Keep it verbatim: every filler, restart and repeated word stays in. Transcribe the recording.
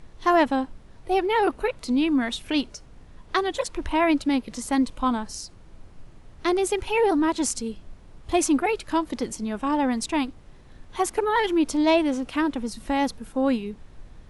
However, they have now equipped a numerous fleet, and are just preparing to make a descent upon us. And His Imperial Majesty, placing great confidence in your valour and strength, has commanded me to lay this account of his affairs before you,